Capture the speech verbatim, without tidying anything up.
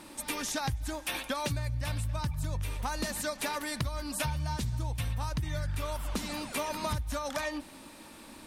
Two shot too, don't make them spot too. Unless you carry guns a lot too. A beer tough thing come at you when